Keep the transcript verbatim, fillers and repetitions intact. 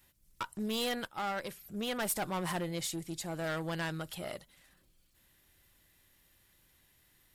me and our if me and my stepmom had an issue with each other when I'm a kid,